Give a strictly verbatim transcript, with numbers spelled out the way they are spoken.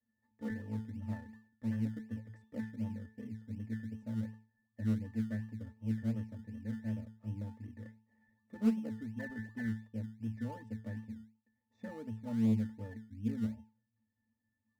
They're working hard, but I look at the expression on their face when they get to the summit, and then they get back to their hotel or something, and they've had a, a lovely day. For those of us who've never experienced the, the joys of biking, share with us one moment where you know